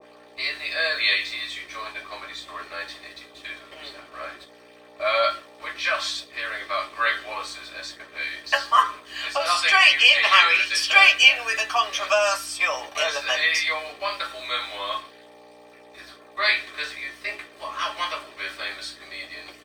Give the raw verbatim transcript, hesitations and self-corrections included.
In the early eighties, you joined the Comedy Store in nineteen eighty-two, mm. is that right? Uh, we're just hearing about Greg Wallace's escapades. Oh, straight in, Harry. Straight in with a controversial That's element. A, your wonderful memoir is great because you think, well, how wonderful to be a famous comedian.